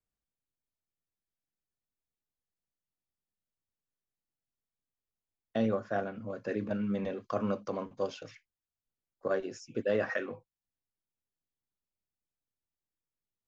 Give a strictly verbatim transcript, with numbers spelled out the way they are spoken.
أيوة فعلا، هو تقريبا من القرن التمنتاشر. كويس، بداية حلوة.